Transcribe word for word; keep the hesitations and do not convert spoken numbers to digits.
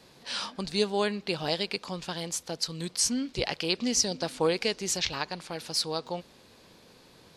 Und wir wollen die heurige Konferenz dazu nützen, die Ergebnisse und Erfolge dieser Schlaganfallversorgung